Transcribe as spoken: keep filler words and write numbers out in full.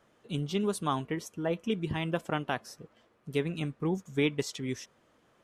The engine was mounted slightly behind the front axle, giving improved weight distribution.